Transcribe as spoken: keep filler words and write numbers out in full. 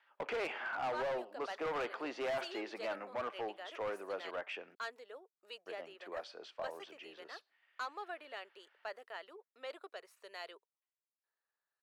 Okay, uh, well, let's get over to Ecclesiastes. Again, a wonderful story of the resurrection. Everything to us as followers of Jesus. Amma Vodi లాంటి పథకాలు మెరుగుపరుస్తున్నారు.